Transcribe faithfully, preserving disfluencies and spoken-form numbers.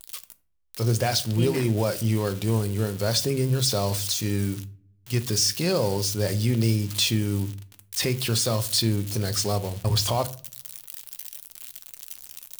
Because that's really yeah. what you are doing. You're investing in yourself to get the skills that you need to take yourself to the next level. I was talking